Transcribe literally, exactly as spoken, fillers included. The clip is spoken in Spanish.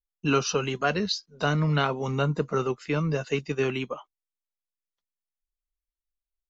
Los olivares dan una abundante producción de aceite de oliva.